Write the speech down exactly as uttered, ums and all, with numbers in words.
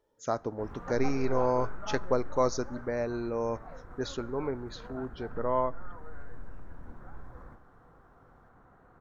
Stato molto carino, c'è qualcosa di bello, adesso il nome mi sfugge, però